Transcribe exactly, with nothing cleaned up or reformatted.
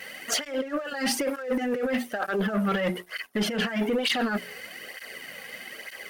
Teulu welais di flwyddyn ddiwethaf yn hyfryd, felly rhaid i ni siarad.